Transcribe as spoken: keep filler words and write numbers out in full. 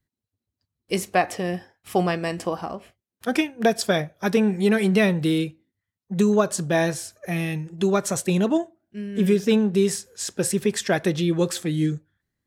is better for my mental health. Okay, that's fair. I think, you know, in the end, they do what's best and do what's sustainable. Mm. If you think this specific strategy works for you,